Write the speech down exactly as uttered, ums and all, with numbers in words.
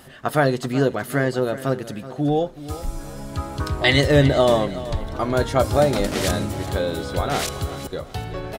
I finally get to be like my friends. I finally get to be cool. And, and um, I'm gonna try playing it again because why not? Let's go.